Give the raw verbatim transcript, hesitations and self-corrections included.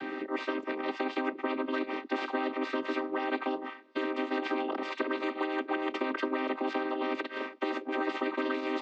or something. I think he would probably describe himself as a radical individualist. I mean, when you, when you talk to radicals on the left, they very frequently use